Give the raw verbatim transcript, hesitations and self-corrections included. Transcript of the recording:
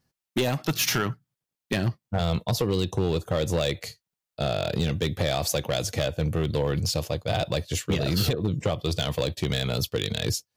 Yeah, that's true. Yeah. Um, also really cool with cards like, uh, you know, big payoffs like Razaketh and Broodlord and stuff like that. Like just really yes. drop those down for like two mana. That's pretty nice.